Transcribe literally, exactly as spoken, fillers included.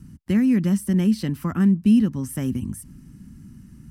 They're your destination for unbeatable savings.